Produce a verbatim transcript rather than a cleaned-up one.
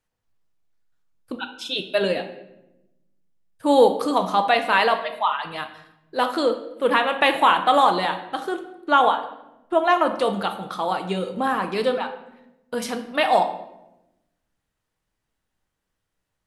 คือแบบฉีกไปเลยอะ ถูกคือของเขาไปซ้ายเราไปขวาอย่างเงี้ยแล้วคือสุดท้ายมันไปขวาตลอดเลยอะแล้วคือเราอะช่วงแรกเราจมกับของเขาอะเยอะมากเยอะจนแบบเออฉันไม่ออก